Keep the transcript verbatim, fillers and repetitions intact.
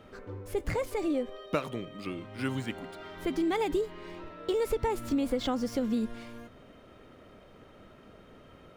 C'est très sérieux. Pardon, je, je vous écoute. C'est une maladie. Il ne sait pas estimer ses chances de survie.